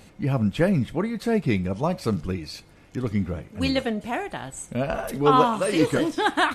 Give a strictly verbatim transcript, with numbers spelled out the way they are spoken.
You haven't changed. What are you taking? I'd like some, please. You're looking great. We anyway. live in paradise. Uh, well, oh. there you go.